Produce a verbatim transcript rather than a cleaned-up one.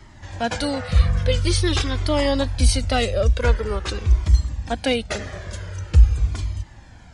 A tu притиснеш на тој и onda ти се тај програматор. А тој икон.